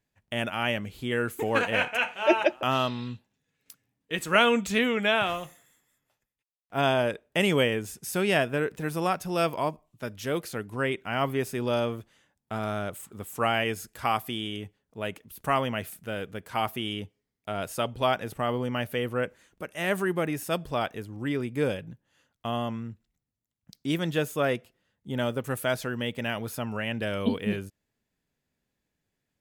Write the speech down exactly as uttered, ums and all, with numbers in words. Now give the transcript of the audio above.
and I am here for it. um, it's round two now. Uh, anyways, so yeah, there, there's a lot to love. All the jokes are great. I obviously love uh f- the fries, coffee. Like it's probably my the the coffee uh, subplot is probably my favorite. But everybody's subplot is really good. Um, even just like, you know, the professor making out with some rando is